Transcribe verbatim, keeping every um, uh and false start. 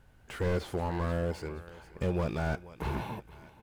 Transformers and, and whatnot.